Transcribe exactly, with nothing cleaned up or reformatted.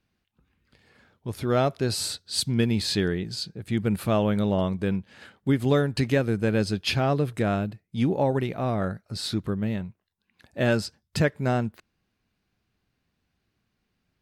Well, throughout this mini-series, if you've been following along, then we've learned together that as a child of God, you already are a Superman. As Teknon